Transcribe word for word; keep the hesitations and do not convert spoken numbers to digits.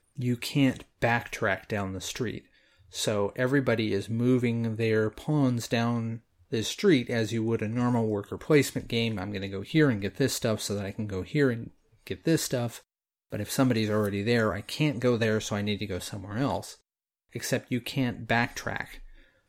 you can't backtrack down the street. So everybody is moving their pawns down this street as you would a normal worker placement game. I'm going to go here and get this stuff so that I can go here and get this stuff. But if somebody's already there, I can't go there, so I need to go somewhere else. Except you can't backtrack.